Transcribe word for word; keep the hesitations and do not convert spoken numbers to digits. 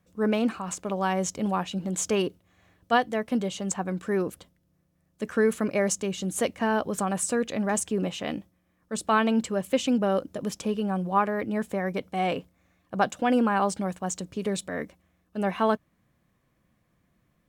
remain hospitalized in Washington state, but their conditions have improved. The crew from Air Station Sitka was on a search and rescue mission, responding to a fishing boat that was taking on water near Farragut Bay, about twenty miles northwest of Petersburg, when their helicopter